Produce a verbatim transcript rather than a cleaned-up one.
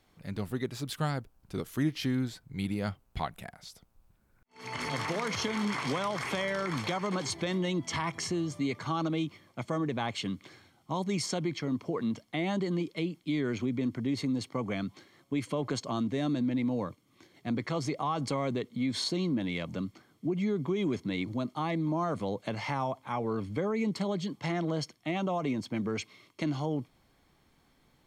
And don't forget to subscribe to the Free to Choose Media Podcast. Abortion, welfare, government spending, taxes, the economy, affirmative action. All these subjects are important, and in the eight years we've been producing this program, we focused on them and many more. And because the odds are that you've seen many of them, would you agree with me when I marvel at how our very intelligent panelists and audience members can hold